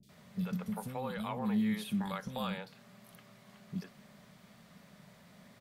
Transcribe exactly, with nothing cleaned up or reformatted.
that the portfolio I want to use for my client